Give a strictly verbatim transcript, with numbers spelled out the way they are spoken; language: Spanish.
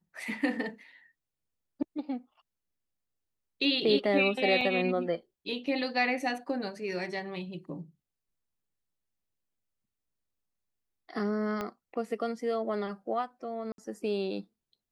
¿Y, Sí, y también me gustaría también qué, donde y qué lugares has conocido allá en México? ah, pues he conocido Guanajuato, no sé si